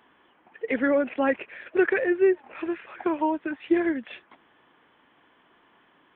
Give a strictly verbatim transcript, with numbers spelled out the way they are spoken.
Everyone's like, look at Izzy's motherfucker horse, it's huge.